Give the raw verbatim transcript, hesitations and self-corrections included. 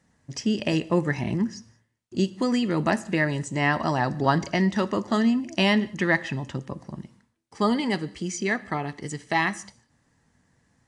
T A overhangs, equally robust variants now allow blunt end topo cloning and directional topo cloning. Cloning of a P C R product is a fast,